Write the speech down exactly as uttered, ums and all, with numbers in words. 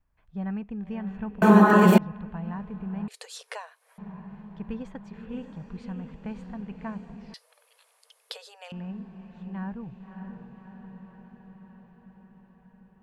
Για να μην την δει ανθρώπου που πήγε από το παλάτι ντυμένη φτωχικά. Και πήγε στα τσιφλίκια που ήσαμε χτες ήταν δικά της. Και έγινε, λέει, χιναρού.